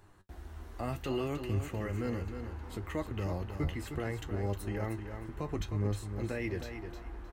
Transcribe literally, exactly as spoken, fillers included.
After lurking for a minute, the crocodile quickly sprang towards the young hippopotamus and ate it.